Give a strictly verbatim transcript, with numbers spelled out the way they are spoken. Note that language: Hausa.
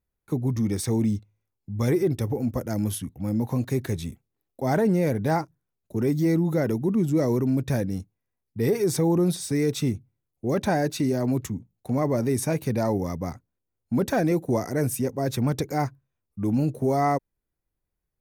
ka gudu da sauri, bari in tafi in faɗa musu maimakon kai ka je. Ƙwaron ya yarda, kurege ya ruga da gudu zuwa wurin mutane. Da ya isa wurinsu sai ya ce, wata ya ce ya mutu kuma ba zai sake dawowa ba. Mutane kuwa ransu ya ɓaci matuƙa, domin kuwa